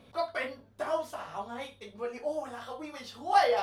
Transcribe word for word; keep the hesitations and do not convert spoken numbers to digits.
ก็เป็นเจ้าสาวไงติดมาริโอเวลาเขาวิ่งไปช่วยอ่ะ